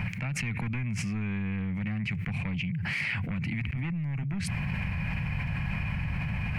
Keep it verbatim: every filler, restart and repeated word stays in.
Та, це як один з варіантів походження. От, і відповідно робуст